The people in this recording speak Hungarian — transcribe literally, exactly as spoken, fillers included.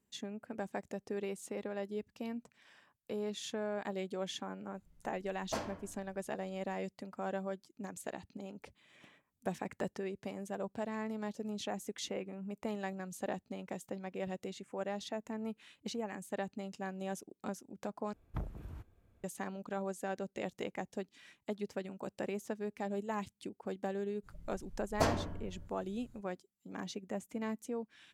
befektető részéről egyébként, és elég gyorsan a tárgyalásoknak viszonylag az elején rájöttünk arra, hogy nem szeretnénk befektetői pénzzel operálni, mert nincs rá szükségünk. Mi tényleg nem szeretnénk ezt egy megélhetési forrássá tenni, és jelen szeretnénk lenni az, az utakon. A számunkra hozzáadott értéket, hogy együtt vagyunk ott a résztvevőkkel, hogy látjuk, hogy belőlük az utazás és Bali, vagy egy másik desztináció